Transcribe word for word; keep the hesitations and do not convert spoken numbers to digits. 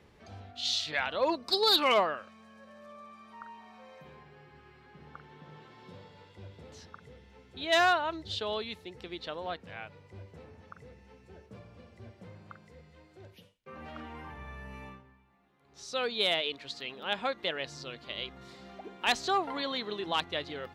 Shadow Glitter! Yeah, I'm sure you think of each other like that. So yeah, interesting. I hope their S is okay. I still really, really like the idea of